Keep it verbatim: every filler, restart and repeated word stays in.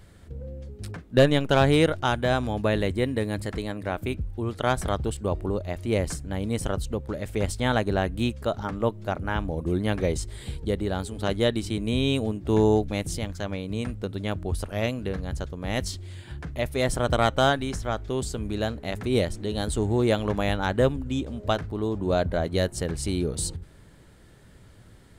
Dan yang terakhir ada Mobile Legends dengan settingan grafik Ultra seratus dua puluh F P S. Nah ini seratus dua puluh F P S nya lagi-lagi ke unlock karena modulnya guys. Jadi langsung saja di sini untuk match yang saya mainin tentunya push rank dengan satu match. F P S rata-rata di seratus sembilan F P S dengan suhu yang lumayan adem di empat puluh dua derajat Celcius.